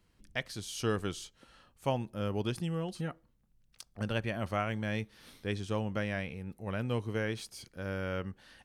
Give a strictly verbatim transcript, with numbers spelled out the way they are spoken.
Access Service van uh, Walt Disney World. Ja. En daar heb jij ervaring mee. Deze zomer ben jij in Orlando geweest. Um,